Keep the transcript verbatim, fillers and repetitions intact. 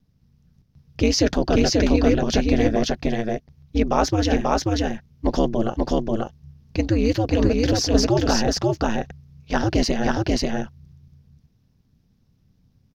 कैसे ठोकर लगते ही वे भौचक्के रह भौचक्के रह गए। ये बास बाजा है, बास बाजा है, मुखौफ बोला मुखौफ बोला किंतु ये तो किलोमीटर स्कोप का है स्कोप का है यहाँ कैसे आया यहाँ कैसे आया